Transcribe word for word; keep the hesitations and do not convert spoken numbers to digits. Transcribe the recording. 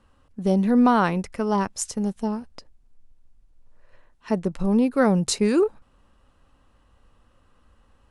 Then her mind collapsed in a thought. Had the pony grown too?